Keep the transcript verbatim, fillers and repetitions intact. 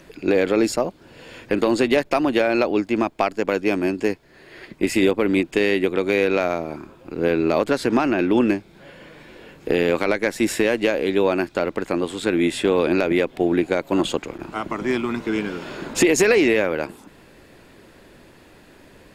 le he realizado. Entonces ya estamos ya en la última parte prácticamente. Y si Dios permite, yo creo que la, la otra semana, el lunes, eh, ojalá que así sea, ya ellos van a estar prestando su servicio en la vía pública con nosotros, ¿no? A partir del lunes que viene. Sí, esa es la idea, ¿verdad?